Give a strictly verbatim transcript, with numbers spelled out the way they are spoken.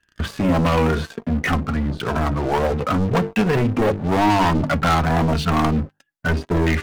C M Os and companies around the world. Um, what do they get wrong about Amazon as they